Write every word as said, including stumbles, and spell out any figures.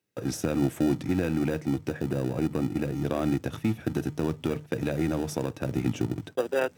إرسال وفود إلى الولايات المتحدة وأيضا إلى إيران لتخفيف حدة التوتر، فإلى أين وصلت هذه الجهود؟ بغداد